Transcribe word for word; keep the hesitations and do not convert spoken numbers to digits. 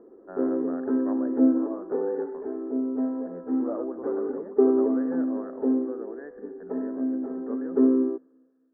ما كانش معاهم اي بطوله دوليه خالص. يعني البطوله اول بطوله دوليه بطوله دوليه اه اول بطوله دوليه كانت اللي هي مع ايطاليا.